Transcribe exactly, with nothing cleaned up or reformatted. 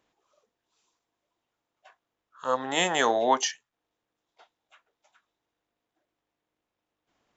а мне не очень